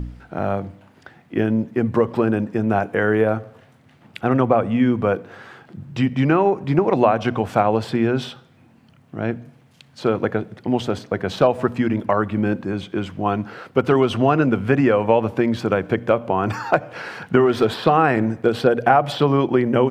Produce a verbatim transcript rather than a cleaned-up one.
uh, in in Brooklyn and in that area. I don't know about you, but do, do you know do you know what a logical fallacy is? Right? It's a, like a almost a, like a self-refuting argument is is one. But there was one in the video of all the things that I picked up on. There was a sign that said "Absolutely no